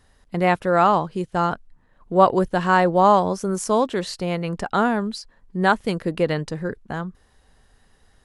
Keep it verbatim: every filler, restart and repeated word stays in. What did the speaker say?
And after all, he thought, what with the high walls and the soldiers standing to arms, nothing could get in to hurt them.